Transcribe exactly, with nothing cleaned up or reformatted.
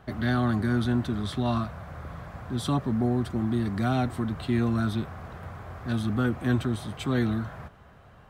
back down and goes into the slot. This upper board is going to be a guide for the keel as it as the boat enters the trailer.